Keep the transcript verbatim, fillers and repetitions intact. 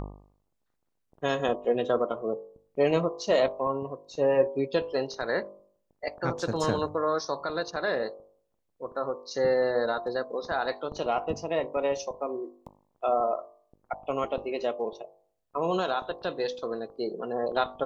হ্যাঁ হ্যাঁ, ট্রেনে যাওয়াটা হবে। ট্রেনে হচ্ছে এখন হচ্ছে দুইটা ট্রেন ছাড়ে। একটা হচ্ছে আচ্ছা তোমার আচ্ছা। মনে করো সকালে ছাড়ে, ওটা হচ্ছে রাতে যা পৌঁছায়। আরেকটা হচ্ছে রাতে ছাড়ে একবারে সকাল আহ আটটা নয়টার দিকে যা পৌঁছায়। আমার মনে হয় রাতেরটা বেস্ট হবে নাকি, মানে রাতটা